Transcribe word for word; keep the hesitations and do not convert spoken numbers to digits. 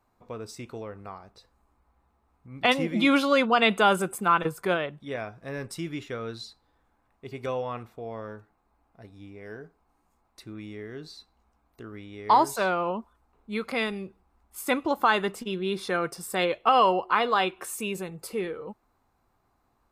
about the sequel or not. And T V... usually when it does, it's not as good. Yeah, and then T V shows, it could go on for a year, two years, three years. Also, you can simplify the T V show to say, oh, I like season two.